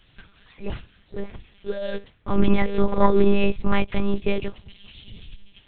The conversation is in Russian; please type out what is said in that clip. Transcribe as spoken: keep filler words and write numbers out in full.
У меня дома, у меня есть моя канитель.